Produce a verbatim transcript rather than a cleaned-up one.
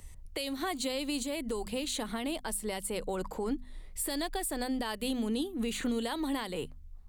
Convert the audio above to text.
तेव्हा जयविजय दोघे शहाणे असल्याचे ओळखून सनकसनंदादी मुनी विष्णूला म्हणाले.